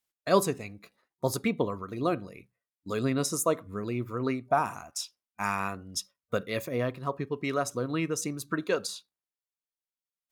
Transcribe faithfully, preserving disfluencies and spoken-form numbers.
I also think lots of people are really lonely. Loneliness is, like, really, really bad. And, but if A I can help people be less lonely, this seems pretty good.